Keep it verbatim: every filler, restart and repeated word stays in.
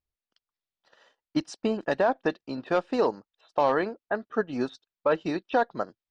It's being adapted into a film, starring and produced by Hugh Jackman.